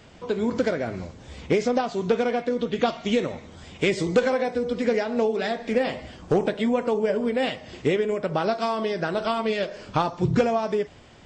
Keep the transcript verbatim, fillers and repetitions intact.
විවෘත කරගන්නවා. ඒ සඳහා සුද්ධ කරගත යුතු ටිකක් තියෙනවා. ඒ සුද්ධ කරගත යුතු ටික යන්න ඔහු ලෑස්ති නැහැ. ඔහුට කිව්වට ඔහු ඇහුවේ නැහැ. ඒ වෙනුවට බලකාමයේ, ධනකාමයේ හා පුද්ගලවාදයේ